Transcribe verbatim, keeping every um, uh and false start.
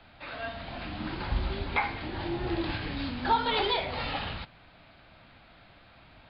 Kommer det nu?